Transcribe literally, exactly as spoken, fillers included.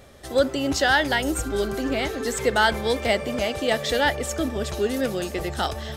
वो तीन चार लाइंस बोलती हैं, जिसके बाद वो कहती हैं कि अक्षरा इसको भोजपुरी में बोल के दिखाओ।